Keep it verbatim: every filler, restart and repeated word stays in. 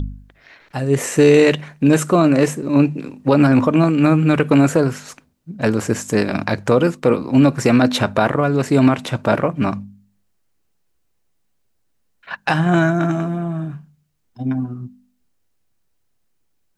Ha de ser, no es con, es un, bueno, a lo mejor no, no, no reconoce a los, a los este, actores, pero uno que se llama Chaparro, algo así, Omar Chaparro, no. Ah, ah,